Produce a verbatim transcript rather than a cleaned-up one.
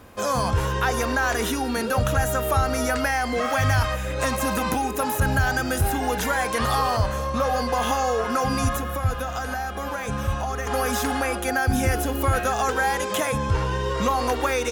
Uh, I am not a human, don't classify me a mammal. When I enter the booth, I'm synonymous to a dragon. Uh, lo and behold, no need to further elaborate. All that noise you making, I'm here to further eradicate. Long awaited.